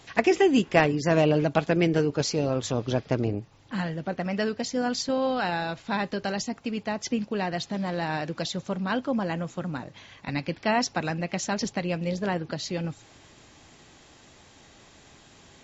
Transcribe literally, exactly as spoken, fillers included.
A què es dedica, Isabel, el Departament d'Educació del S O exactament? El Departament d'Educació del S O eh, fa totes les activitats vinculades tant a l'educació formal com a la no formal. En aquest cas, parlant de casals, estaríem dins de l'educació no formal.